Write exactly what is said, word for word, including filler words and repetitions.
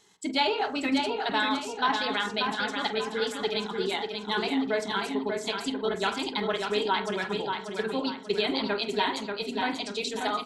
Today, we're going to talk about largely around Megan's article that was released at the beginning of the year. Now, Megan wrote an article called The Secret World of Yachting and What It's Really Like to Work on Board. So before we begin and go into that, if you can introduce yourself